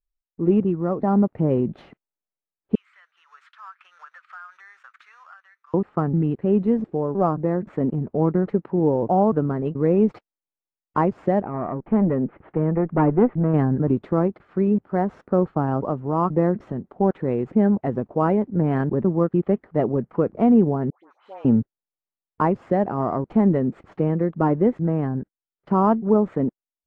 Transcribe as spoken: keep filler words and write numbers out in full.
Leedy wrote on the page. He said he was talking with the founders of two other GoFundMe pages for Robertson in order to pool all the money raised. I set our attendance standard by this man. The Detroit Free Press profile of Robertson portrays him as a quiet man with a work ethic that would put anyone to shame. I set our attendance standard by this man, Todd Wilson,